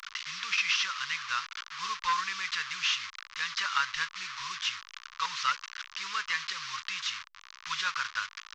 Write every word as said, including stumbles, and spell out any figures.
हिंदू शिष्य अनेकदा गुरुपौर्णिमेच्या दिवशी त्यांच्या आध्यात्मिक गुरुची कंसात किंवा त्यांच्या मूर्तीची पूजा करतात.